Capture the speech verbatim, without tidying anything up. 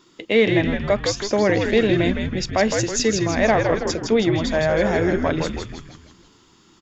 Eelnenud kaks story-filmi, mis paistsid silma erakordse tuimuse ja üheülbalisusega.